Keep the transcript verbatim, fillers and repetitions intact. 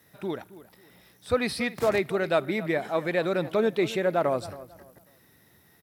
Solicito a leitura da Bíblia ao vereador Antônio Teixeira da Rosa.